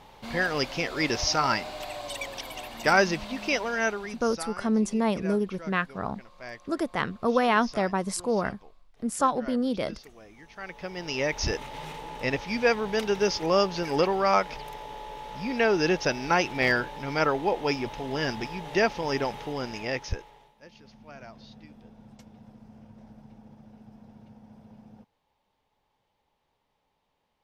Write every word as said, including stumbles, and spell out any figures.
Apparently can't read a sign. Guys, if you can't learn how to read boats signs, will come in tonight loaded with mackerel. Look at them, away out there by the score. And salt will be needed. You're trying to come in the exit. And if you've ever been to this Love's in Little Rock, you know that it's a nightmare no matter what way you pull in, but you definitely don't pull in the exit. That's just flat out stupid.